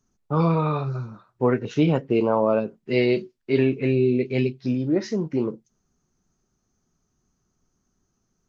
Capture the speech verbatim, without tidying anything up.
Ah, porque fíjate, Navarra, eh, el, el, el equilibrio sentimental.